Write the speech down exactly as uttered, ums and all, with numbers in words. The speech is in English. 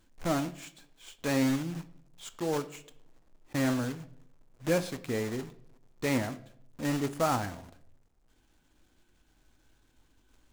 punched, stained, scorched, hammered, desiccated, damped, and defiled.